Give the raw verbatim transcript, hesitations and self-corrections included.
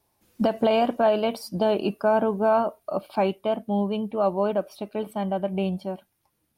The player pilots the Ikaruga fighter, moving to avoid obstacles and other danger.